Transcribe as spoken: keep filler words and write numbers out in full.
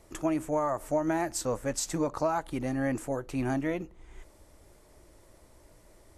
twenty-four hour format, so if it's two o'clock, you'd enter in fourteen hundred.